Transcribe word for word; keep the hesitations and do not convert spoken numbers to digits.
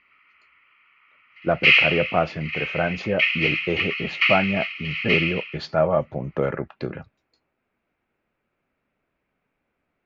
La precaria paz entre Francia y el eje España-Imperio estaba a punto de ruptura.